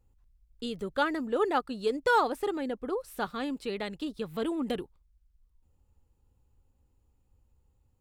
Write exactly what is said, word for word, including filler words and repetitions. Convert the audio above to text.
ఈ దుకాణంలో నాకు ఎంతో అవసరమైనప్పుడు సహాయం చేయడానికి ఎవ్వరూ ఉండరు.